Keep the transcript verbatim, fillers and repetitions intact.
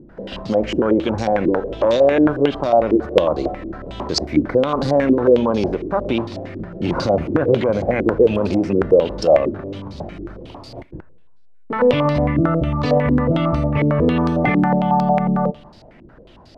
Make sure you can handle every part of his body. Because if you can't handle him when he's a puppy, you are never going to handle him when he's an adult dog.